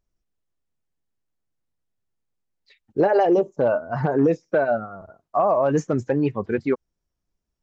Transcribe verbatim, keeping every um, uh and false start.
لا لا لسه لسه اه اه لسه مستني فترتي.